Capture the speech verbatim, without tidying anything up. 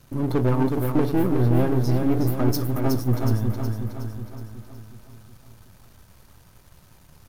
Unter der Oberfläche ernähren sie ebenfalls von Pflanzenteilen.